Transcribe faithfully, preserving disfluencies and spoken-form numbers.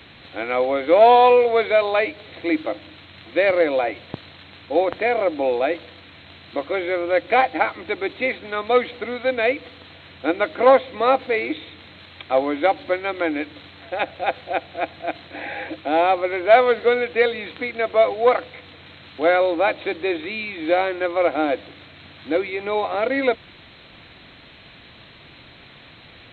And I was always a light sleeper, very light. Oh, terrible light, because if the cat happened to be chasing a mouse through the night and they crossed my face, I was up in a minute. ah, but as I was going to tell you, speaking about work, well, that's a disease I never had. Now, you know, I really...